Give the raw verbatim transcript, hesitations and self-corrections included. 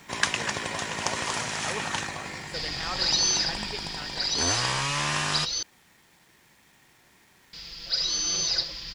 So then how do you, how do you get in contact with